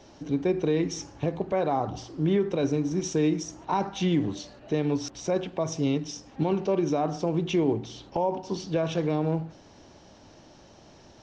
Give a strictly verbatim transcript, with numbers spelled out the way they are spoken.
trinta e três, recuperados mil trezentos e seis, ativos temos sete pacientes, monitorizados são vinte e oito, óbitos já chegamos